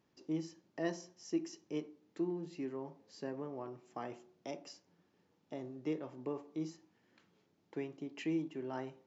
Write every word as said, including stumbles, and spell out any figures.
IS S six eight two Zero seven one five X and Date of birth IS twenty three July